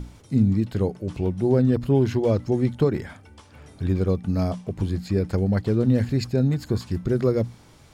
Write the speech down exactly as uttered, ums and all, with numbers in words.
In vitro oplodovanie продолжуваат во Викторија. Лидерот на опозицијата во Македонија Христијан Мицкоски предлага